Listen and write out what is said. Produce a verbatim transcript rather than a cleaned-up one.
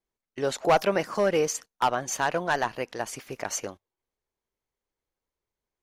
Los cuatro mejores avanzaron a la reclasificación.